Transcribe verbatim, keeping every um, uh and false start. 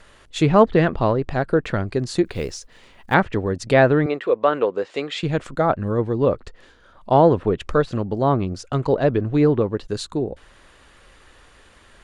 She helped Aunt Polly pack her trunk and suitcase, afterwards gathering into a bundle the things she had forgotten or overlooked, all of which personal belongings Uncle Eben wheeled over to the school.